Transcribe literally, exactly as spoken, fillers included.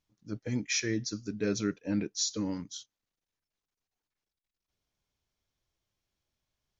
the pink shades of the desert and its stones.